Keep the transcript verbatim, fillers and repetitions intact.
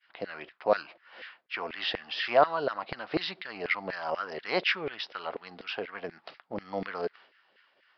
máquina virtual. Yo licenciaba la máquina física y eso me daba derecho a instalar Windows Server en un número de